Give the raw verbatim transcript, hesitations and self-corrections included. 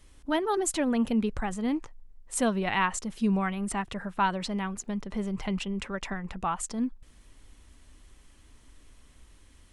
"When will Mister Lincoln be president?" Sylvia asked a few mornings after her father's announcement of his intention to return to Boston.